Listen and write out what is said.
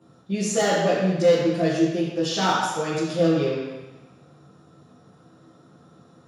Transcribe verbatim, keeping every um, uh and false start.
You said what you did because you think the shop's going to kill you.